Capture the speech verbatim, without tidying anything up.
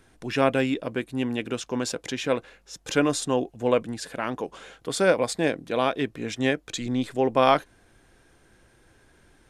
požádají, aby k nim někdo z komise přišel s přenosnou volební schránkou. To se vlastně dělá i běžně při jiných volbách.